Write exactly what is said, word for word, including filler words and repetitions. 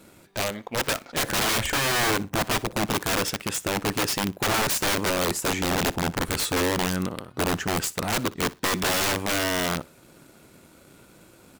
Estava me incomodando. É, cara, eu acho um pouco complicada essa questão, porque assim, quando eu estava estagiando como professor, né, no, durante o mestrado, eu pegava